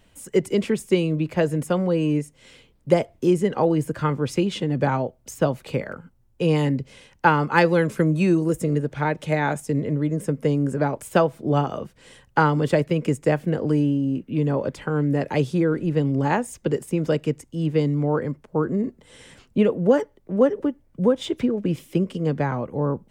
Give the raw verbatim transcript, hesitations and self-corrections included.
It's, it's interesting because in some ways that isn't always the conversation about self-care. And um, I learned from you listening to the podcast and, and reading some things about self-love, um, which I think is definitely, you know, a term that I hear even less, but it seems like it's even more important. You know, what what would what should people be thinking about or